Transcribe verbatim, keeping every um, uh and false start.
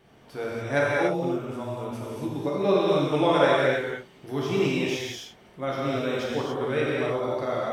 te heropenen van de, van de voetbalclub. Omdat het een belangrijke voorziening is, waar ze niet alleen sport voor bewegen, maar ook elkaar